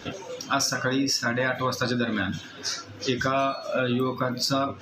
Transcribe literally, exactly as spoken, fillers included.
आज सकाळी साडेआठ वाजताच्या दरम्यान एका युवकाचा